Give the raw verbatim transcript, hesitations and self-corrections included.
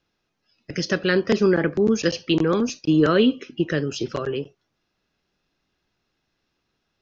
Aquesta planta és un arbust espinós dioic i caducifoli.